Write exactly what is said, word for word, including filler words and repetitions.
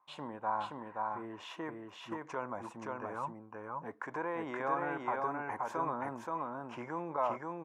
십니다. 십육 절 말씀인데요. 네, 그들의 예언을, 예언을 받은 백성은, 백성은 기근과, 기근